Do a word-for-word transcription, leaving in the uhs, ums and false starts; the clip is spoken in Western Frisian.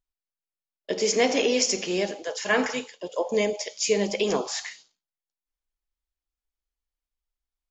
It is net de earste kear dat Frankryk it opnimt tsjin it Ingelsk.